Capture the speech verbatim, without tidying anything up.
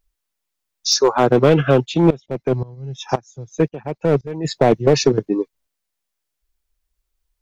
شوهر من همچین نسبت به مامانش حساسه که حتی حاضر نیست بعدیاشو ببینه.